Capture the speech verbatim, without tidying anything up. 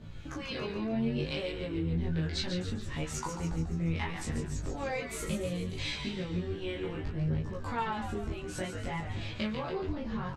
When you get in her children from high school, they've been very active in sports and, you know, Lillian would play like lacrosse and things like that. And Roy would play hockey.